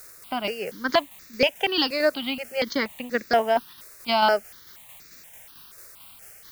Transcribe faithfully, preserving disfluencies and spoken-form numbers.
रही है, मतलब देख के नहीं लगेगा तुझे कितनी अच्छी एक्टिंग करता होगा या